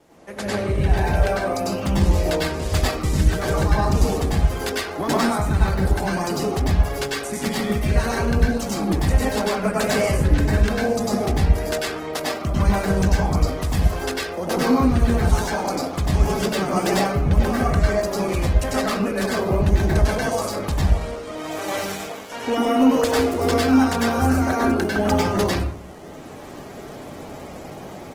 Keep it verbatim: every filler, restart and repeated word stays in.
One more, one more, one more.